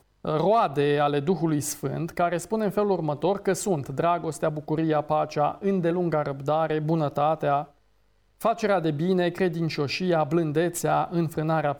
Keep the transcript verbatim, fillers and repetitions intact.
roade ale Duhului Sfânt, care spune în felul următor că sunt dragostea, bucuria, pacea, îndelunga răbdare, bunătatea, facerea de bine, credincioșia, blândețea, înfrânarea